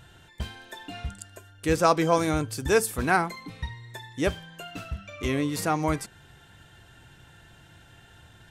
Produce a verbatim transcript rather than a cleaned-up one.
Guess I'll be holding on to this for now. Yep. Even you sound more into